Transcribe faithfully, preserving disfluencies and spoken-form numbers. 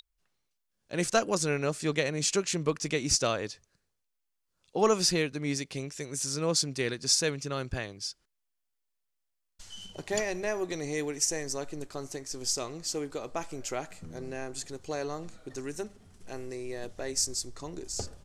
And if that wasn't enough, you'll get an instruction book to get you started. All of us here at the Music King think this is an awesome deal at just seventy-nine pounds. Okay, and now we're going to hear what it sounds like in the context of a song. So we've got a backing track, and uh, I'm just going to play along with the rhythm and the uh, bass and some congas.